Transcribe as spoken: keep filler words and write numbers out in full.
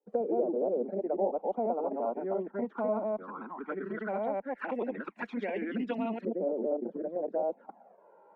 야너야 생일이라고 축하해달라고 합니다. 생일 축하해. 우리 다들 생일 축하해. 자꾸 먼저 내가 사춘기야. 임정화.